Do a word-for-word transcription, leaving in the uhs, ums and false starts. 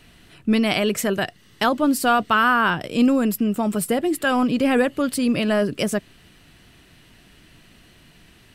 Men er Alexander Albon så bare endnu en sådan form for stepping stone i det her Red Bull-team, eller altså